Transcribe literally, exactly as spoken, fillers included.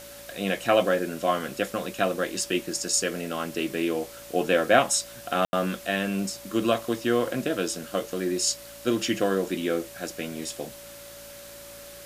in a calibrated environment, definitely calibrate your speakers to seventy-nine D B or, or thereabouts. Um, and good luck with your endeavours, and hopefully this little tutorial video has been useful.